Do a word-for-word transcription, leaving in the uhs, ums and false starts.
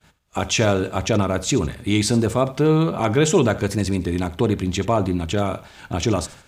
acea, acea narațiune. Ei sunt, de fapt, agresorul, dacă țineți minte, din actorii principali din acea, acel